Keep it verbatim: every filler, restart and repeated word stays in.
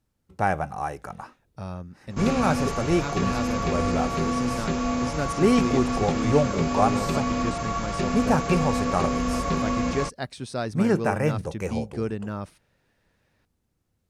päivän aikana. Millaisesta liikkumisesta tulee hyvää fyysistä? Liikuitko jonkun kanssa? Mitä kehosi tarvitsee? Miltä rento keho tuntuu?